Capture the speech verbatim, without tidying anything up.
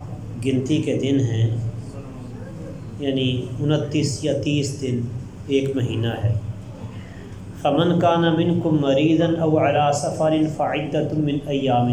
गिनती के दिन हैं, यानी उनतीस या तीस दिन एक महीना है। फ़मन कान मिनकुम मरीदन अव अला सफ़रिन फ़इद्दतुम मिन अय्यामिन